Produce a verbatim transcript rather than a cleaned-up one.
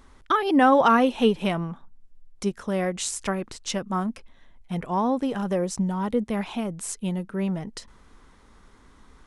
"I know I hate him," declared Striped Chipmunk, and all the others nodded their heads in agreement.